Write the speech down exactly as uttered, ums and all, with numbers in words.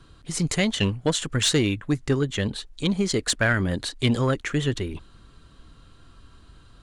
His intention was to proceed with diligence in his experiments in electricity.